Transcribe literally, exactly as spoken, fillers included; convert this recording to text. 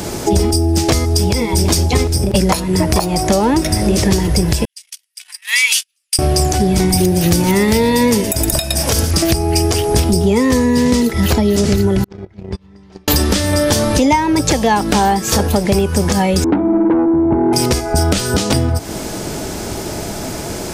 Ayan, kailangan natin ito. Dito natin siya. Ayan, ganyan. Ayan, kakayurin mo lang. Kailangan matyaga ka sa pag ganito guys.